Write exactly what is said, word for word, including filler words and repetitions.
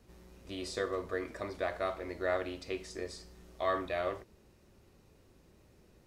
the servo bring, comes back up and the gravity takes this arm down.